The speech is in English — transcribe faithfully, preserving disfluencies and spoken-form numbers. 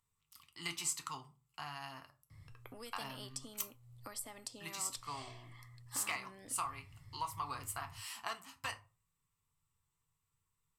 logistical... Uh, With an um, eighteen or seventeen-year-old... Logistical scale. Um, Sorry, lost my words there. Um, but